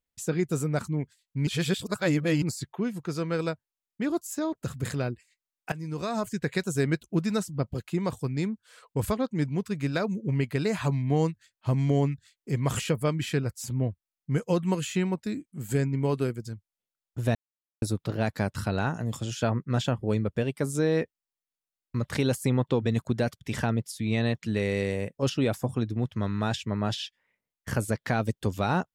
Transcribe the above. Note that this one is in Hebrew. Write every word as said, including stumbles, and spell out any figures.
שרית, אז אנחנו נשש לך ימי סיכוי, והוא כזה אומר לה, מי רוצה אותך בכלל? אני נורא אהבתי את הקטע הזה, באמת אודינס בפרקים האחרונים, הוא הפך להיות מדמות רגילה, הוא מגלה המון המון מחשבה משל עצמו, מאוד מרשים אותי, ואני מאוד אוהב את זה. וזאת רק ההתחלה, אני חושב שמה שאנחנו רואים בפרק הזה, מתחיל לשים אותו בנקודת פתיחה מצוינת, או שהוא יהפוך לדמות ממש ממש חזקה וטובה,